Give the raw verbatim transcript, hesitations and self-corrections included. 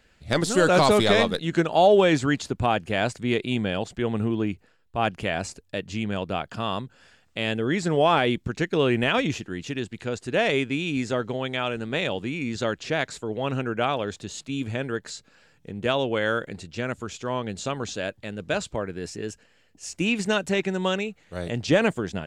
Hemisphere no, Coffee, okay. I love it. You can always reach the podcast via email, Spielman Hooley podcast at gmail dot com. And the reason why, particularly now you should reach it, is because today these are going out in the mail. These are checks for one hundred dollars to Steve Hendricks in Delaware and to Jennifer Strong in Somerset. And the best part of this is Steve's not taking the money, right, and Jennifer's not